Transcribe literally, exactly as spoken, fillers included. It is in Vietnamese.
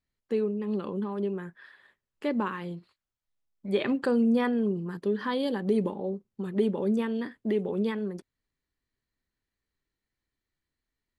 tiêu năng lượng thôi. Nhưng mà cái bài giảm cân nhanh mà tôi thấy á là đi bộ, mà đi bộ nhanh á, đi bộ nhanh mà